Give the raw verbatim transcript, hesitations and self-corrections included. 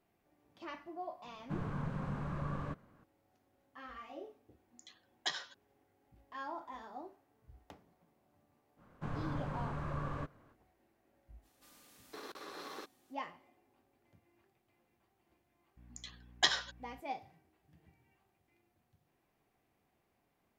capital M I L L E R. Yeah. That's it.